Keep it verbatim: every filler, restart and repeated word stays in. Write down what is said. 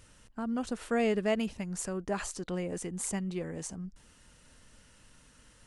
I'm not afraid of anything so dastardly as incendiarism.